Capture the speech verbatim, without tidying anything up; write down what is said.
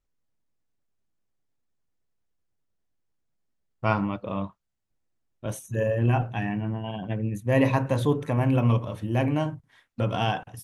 فاهمك اه. بس آه، لا يعني انا انا بالنسبه لي حتى صوت كمان لما ببقى في اللجنه، ببقى